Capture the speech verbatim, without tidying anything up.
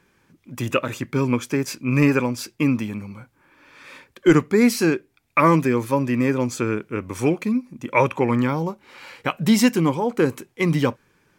die de archipel nog steeds Nederlands-Indië noemen. Het Europese aandeel van die Nederlandse uh, bevolking, die oud-kolonialen, ja, die zitten nog altijd in die Jap-